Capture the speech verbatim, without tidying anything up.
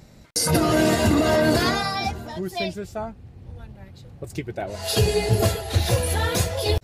Who sings this song? One Direction. Let's keep it that way.